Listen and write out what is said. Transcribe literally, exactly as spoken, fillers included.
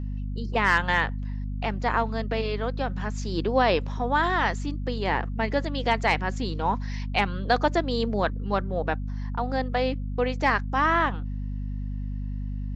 อีกอย่างอ่ะแอมจะเอาเงินไปลดหย่อนภาษีด้วยเพราะว่าสิ้นปีอ่ะมันก็จะมีการจ่ายภาษีเนาะแอมแล้วก็จะมีหมวดหมวดหมู่แบบเอาเงินไปบริจาคบ้าง